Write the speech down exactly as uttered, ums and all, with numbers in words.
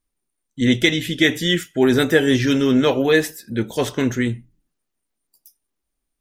Il est qualificatif pour les interrégionaux Nord-Ouest de cross-country.